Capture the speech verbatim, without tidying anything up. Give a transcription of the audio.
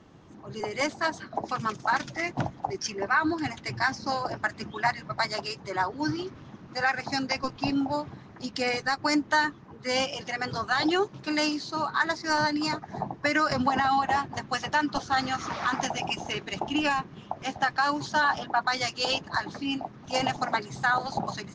o lideresas forman parte de Chile Vamos, en este caso en particular el Papaya Gate de la U D I, de la región de Coquimbo, y que da cuenta del tremendo daño que le hizo a la ciudadanía, pero en buena hora, después de tantos años, antes de que se prescriba esta causa, el Papaya Gate al fin tiene formalizados o